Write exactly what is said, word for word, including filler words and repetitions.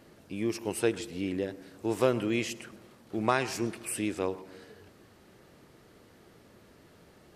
e os concelhos de ilha, levando isto o mais junto possível